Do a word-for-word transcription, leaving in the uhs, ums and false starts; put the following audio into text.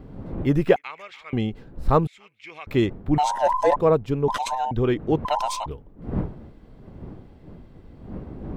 এদিকে আমার স্বামী শামসুজ্জোহাকে পুলিশ গ্রেফতার করার জন্য ধরে অত্যাচার ছিল।